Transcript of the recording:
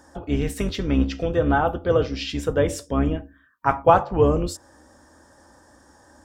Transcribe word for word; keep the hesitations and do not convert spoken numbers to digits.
e recentemente condenado pela Justiça da Espanha a quatro anos